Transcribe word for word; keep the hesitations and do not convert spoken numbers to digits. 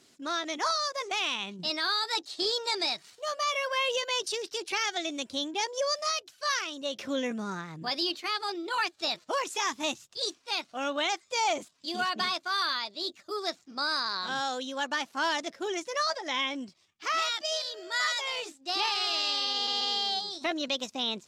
Mom, in all the land. In all the kingdometh. No matter where you may choose to travel in the kingdom, you will not find a cooler mom. Whether you travel northeth, or southeth, easteth, or westeth, you are by far the coolest mom. Oh, you are by far the coolest in all the land. Happy Mother's Day! From your biggest fans.